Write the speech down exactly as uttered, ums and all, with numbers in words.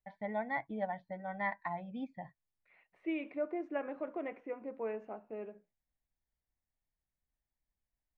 Barcelona y de Barcelona a Ibiza. Sí, creo que es la mejor conexión que puedes hacer.